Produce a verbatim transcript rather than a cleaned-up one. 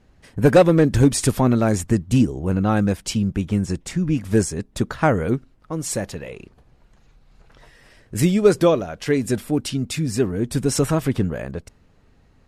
The government hopes to finalize the deal when an I M F team begins a two-week visit to Cairo on Saturday. The U S dollar trades at fourteen twenty to the South African rand.